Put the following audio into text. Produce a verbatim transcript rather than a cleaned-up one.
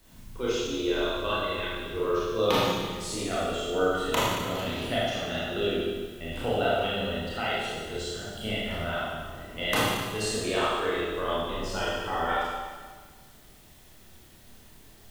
push the uh, button after the door is closed, you can see how this works. It's going to catch on that loop and pull that window in tight so that this can't come out. And this can be operated from inside the car out.